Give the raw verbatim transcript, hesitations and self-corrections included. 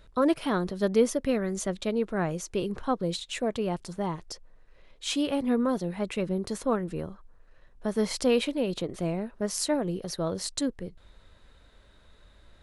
on account of the disappearance of Jenny Brice being published shortly after that. She and her mother had driven to Thornville, but the station agent there was surly as well as stupid.